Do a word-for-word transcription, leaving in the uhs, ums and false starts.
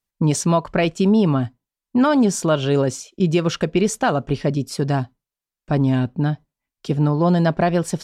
Не смог пройти мимо, но не сложилось, и девушка перестала приходить сюда». «Понятно», — кивнул он и направился в